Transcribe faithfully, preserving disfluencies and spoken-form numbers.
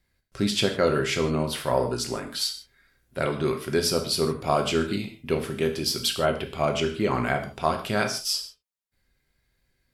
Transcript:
Please check out our show notes for all of his links. That'll do it for this episode of Pod Jerky. Don't forget to subscribe to Pod Jerky on Apple Podcasts.